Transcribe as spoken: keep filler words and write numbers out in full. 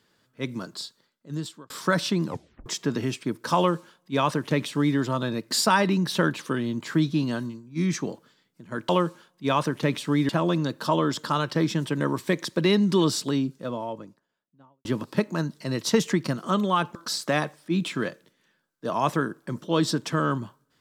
pigments. In this refreshing approach to the history of color, the author takes readers on an exciting search for intriguing and unusual. In her color, the author takes readers telling that color's connotations are never fixed but endlessly evolving. Knowledge of a pigment and its history can unlock books that feature it. The author employs the term